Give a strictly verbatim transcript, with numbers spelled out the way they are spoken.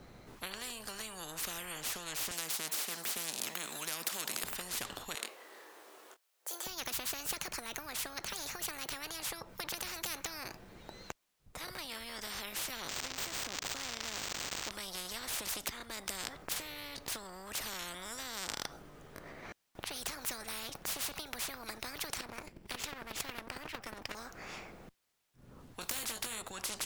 而另一个令我无法忍受的是那些千篇一律、无聊透顶的分享会。今天有个学生下课跑来跟我说，他以后想来台湾念书，我觉得很感动。他们拥有的很少，但是很快乐。我们也要学习他们的知足常乐。这一趟走来，其实并不是我们帮助他们，而是我们受人帮助更多。我带着对于国际